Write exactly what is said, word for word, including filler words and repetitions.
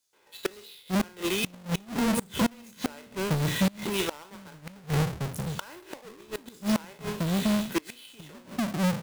stelle ich mein Leben in zu die Seite, in die warme Hand. Einfach um Ihnen zu zeigen, wie wichtig und